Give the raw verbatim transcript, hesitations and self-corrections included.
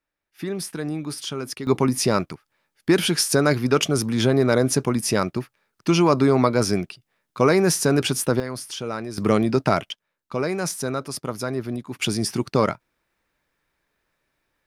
Film z treningu strzeleckiego policjantów. W pierwszych scenach widoczne zbliżenie na ręce policjantów, którzy ładują magazynki. Kolejne sceny przedstawiają strzelanie z broni do tarcz. Kolejna scena to sprawdzanie wyników przez instruktora.